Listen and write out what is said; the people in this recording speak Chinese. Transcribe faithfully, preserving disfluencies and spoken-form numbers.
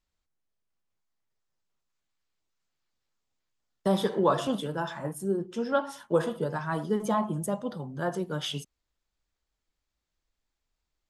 但是我是觉得孩子，就是说，我是觉得哈，一个家庭在不同的这个时